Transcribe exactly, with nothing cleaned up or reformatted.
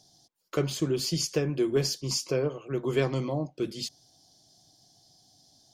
Comme sous le système de Westminster, le gouvernement peut dissoudre